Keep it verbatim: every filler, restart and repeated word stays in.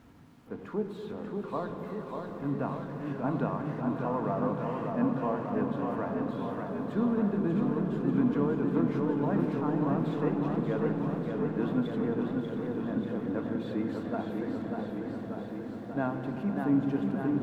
The twits are Clark and Doc. I'm Doc, I'm Colorado, and Clark lives in France. Two individuals who've enjoyed a virtual lifetime on stage together, business together, and have never ceased laughing. Now, to keep things just a bit